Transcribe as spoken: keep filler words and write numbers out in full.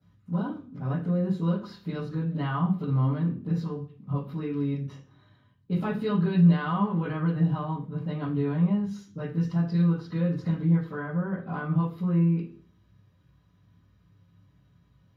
Well, I like the way this looks. Feels good now for the moment. This will hopefully lead... If I feel good now, whatever the hell the thing I'm doing is, like this tattoo looks good, it's going to be here forever. I'm hopefully...